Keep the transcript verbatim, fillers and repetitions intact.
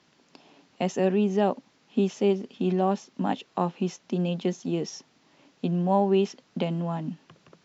as a result he says he lost much of his teenagers years in more ways than one